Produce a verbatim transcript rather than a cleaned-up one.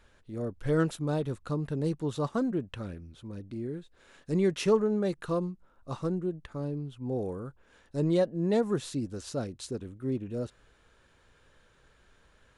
Your parents might have come to Naples a hundred times, my dears, and your children may come a hundred times more, and yet never see the sights that have greeted us.